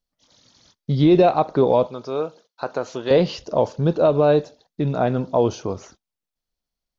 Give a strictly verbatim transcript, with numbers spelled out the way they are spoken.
Jeder Abgeordnete hat das Recht auf Mitarbeit in einem Ausschuss.